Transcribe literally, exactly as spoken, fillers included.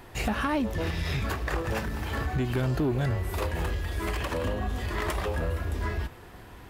Ya hai. Digantungan.